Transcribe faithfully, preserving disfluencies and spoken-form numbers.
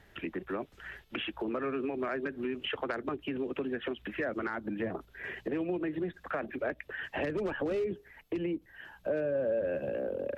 في الدبلوم باش يكون مالوريزمون باش ياخذ على البنك يلزم اوتوريزاسيون سبيسيال من عند الجامعه. هذه امور ما يلزمش تتقال في الأك. هذوما حوايج اللي آه